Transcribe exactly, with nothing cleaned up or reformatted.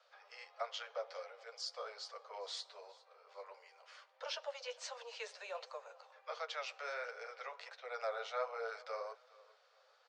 i Andrzej Batory, więc to jest około stu woluminów. Proszę powiedzieć, co w nich jest wyjątkowego? No chociażby druki, które należały do